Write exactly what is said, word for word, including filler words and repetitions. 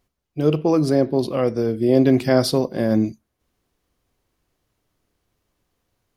Notable examples are the Vianden Castle and